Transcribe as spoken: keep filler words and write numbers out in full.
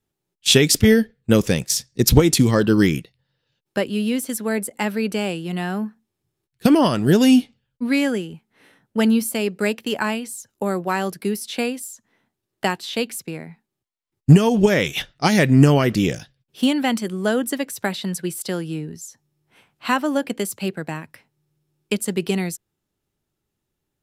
Shakespeare? No thanks. It's way too hard to read. But you use his words every day, you know? Come on, really? Really. When you say break the ice or wild goose chase, that's Shakespeare. No way! I had no idea. He invented loads of expressions we still use. Have a look at this paperback. It's a beginner's